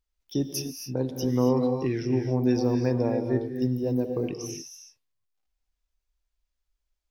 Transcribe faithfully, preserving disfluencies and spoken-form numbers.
quittent Baltimore et joueront désormais dans la ville d'Indianapolis.